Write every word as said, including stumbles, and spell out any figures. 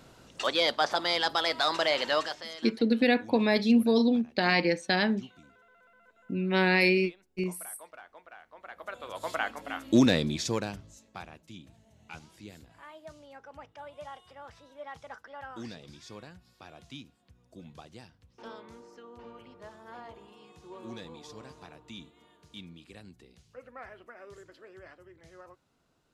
Oye, pásame la paleta, hombre, que tengo que hacer... E tudo vira comédia involuntária, sabe? Mas... Compra, compra, compra, compra, compra todo, compra, compra. Una emisora para ti, anciana. Ay, Dios mío, cómo estoy de la artrosis y de la aterosclerosis. Una emisora para ti, Cumbayá. Una emisora para ti, inmigrante.